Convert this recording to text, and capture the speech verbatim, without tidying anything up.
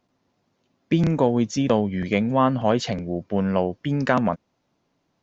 邊個會知道愉景灣海澄湖畔路邊間民